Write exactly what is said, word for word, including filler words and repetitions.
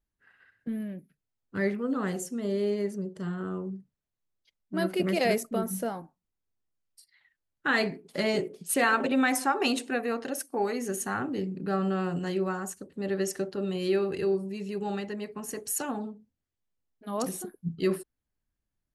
Hum. Aí ele falou, não, é isso mesmo e tal. Aí Mas eu o que fiquei que mais é a tranquila. expansão? Ai, é, você abre mais sua mente para ver outras coisas, sabe? Igual na, na ayahuasca, a primeira vez que eu tomei, eu, eu vivi o momento da minha concepção. Assim, Nossa. eu